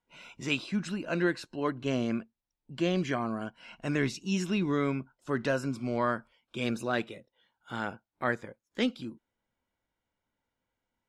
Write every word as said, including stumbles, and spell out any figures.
is a hugely underexplored game, game genre, and there's easily room for dozens more games like it. Uh, Arthur, thank you.